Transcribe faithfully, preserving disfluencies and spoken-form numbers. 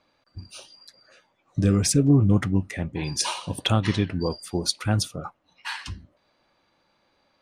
There were several notable campaigns of targeted workforce transfer.